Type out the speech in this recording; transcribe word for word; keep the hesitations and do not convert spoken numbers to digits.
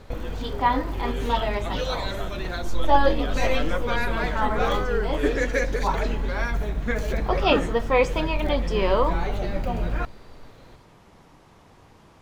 chicken, and some other essentials. So you're very exploratory on how we're going to do this. Watch. Okay, so the first thing you're going to do